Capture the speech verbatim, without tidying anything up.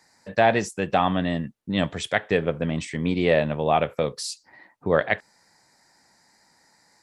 That is the dominant, you know, perspective of the mainstream media and of a lot of folks who are